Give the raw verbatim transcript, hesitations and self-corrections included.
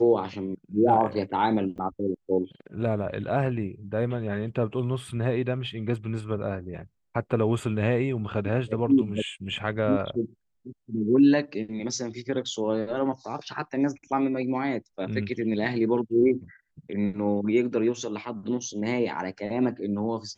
هو عشان لا، بيعرف يتعامل مع كل الأبطال. لا لا الاهلي دايما، يعني انت بتقول نص نهائي ده مش انجاز بالنسبه للاهلي، يعني حتى لو وصل نهائي وما خدهاش ده برضو أكيد، بس مش مش حاجه. نفسه- بقول لك ان مثلا في فرق صغيره ما بتعرفش حتى الناس تطلع من المجموعات، مم. ففكره ان الاهلي برضه ايه، انه يقدر يوصل لحد نص النهائي على كلامك ان هو في